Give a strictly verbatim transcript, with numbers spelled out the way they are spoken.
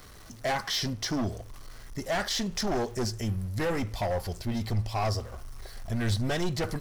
Action Tool. The Action Tool is a very powerful three D compositor, and there's many different